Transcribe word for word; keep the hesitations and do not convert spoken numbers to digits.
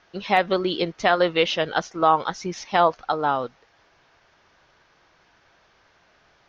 heavily in television as long as his health allowed.